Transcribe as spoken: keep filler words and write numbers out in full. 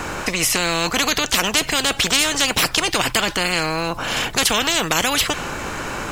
있어요. 그리고 또 당대표나 비대위원장이 바뀌면 또 왔다 갔다 해요. 그러니까 저는 말하고 싶은